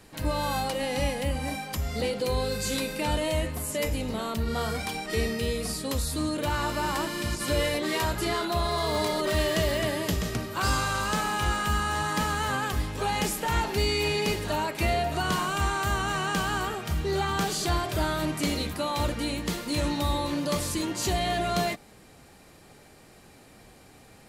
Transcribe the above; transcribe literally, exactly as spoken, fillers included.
Cuore, le dolci carezze di mamma che mi sussurrava, svegliati amore. Ah, questa vita che va, lascia tanti ricordi di un mondo sincero e